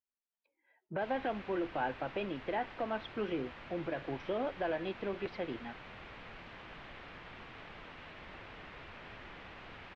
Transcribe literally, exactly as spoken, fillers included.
Va desenvolupar el paper nitrat com a explosiu, un precursor de la nitroglicerina.